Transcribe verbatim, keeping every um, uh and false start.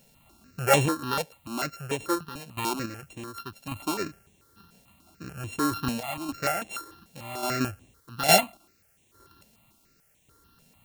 doesn't look much different than it did in eighteen sixty-three. You see some wagon tracks on the back.